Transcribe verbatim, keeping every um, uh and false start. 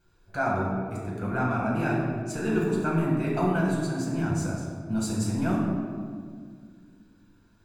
Cabo, este programa radial, se debe justamente a una de sus enseñanzas. Nos enseñó